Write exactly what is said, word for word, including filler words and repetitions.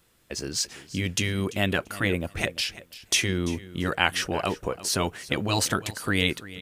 is you do end up creating a pitch to your actual output. So it will start to create